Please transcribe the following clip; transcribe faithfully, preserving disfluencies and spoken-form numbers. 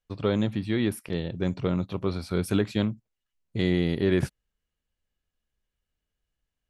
otro beneficio y es que dentro de nuestro proceso de selección eh, eres